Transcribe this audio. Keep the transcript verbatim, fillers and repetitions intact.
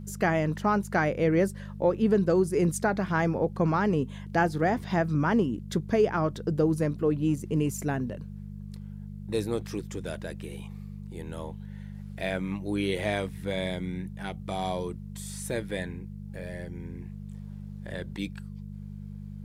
Sky and Transkei areas, or even those in Stutterheim or Komani, does R A F have money to pay out those employees in East London? There's no truth to that again, you know. Um, we have um, about seven um, uh, big